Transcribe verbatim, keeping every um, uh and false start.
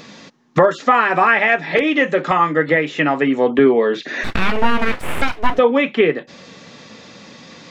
Verse five, I have hated the congregation of evildoers, and will not sit with the wicked.